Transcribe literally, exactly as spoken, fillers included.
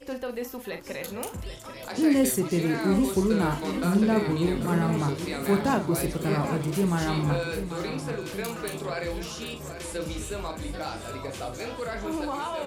tău de suflet, cred, nu? Inesetere urufulu na ndaguru marama. Fotaku se potala odide marama. Dorim să lucrăm pentru a reuși să visăm aplicat, adică să avem curajul să visăm.